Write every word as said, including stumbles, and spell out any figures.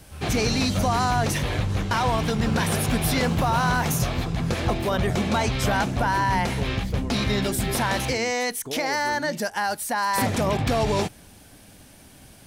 Daily vlogs, I want them in my subscription box. I wonder who might drop by, even though sometimes it's Canada outside. So don't go away.